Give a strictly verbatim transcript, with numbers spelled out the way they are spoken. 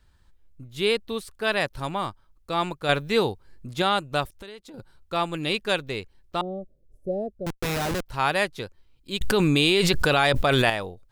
जे तुस घरै थमां कम्म करदे ओ जां दफतरै च कम्म नेईं करदे, तां सैह्-कम्मै आह्‌ले थाह्‌रै च इक मेज कराए पर लैओ।